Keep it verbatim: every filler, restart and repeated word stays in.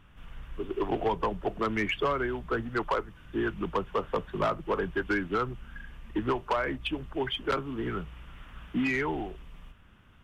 eu vou contar um pouco da minha história. Eu perdi meu pai muito cedo, meu pai foi assassinado, quarenta e dois anos, e meu pai tinha um posto de gasolina. E eu,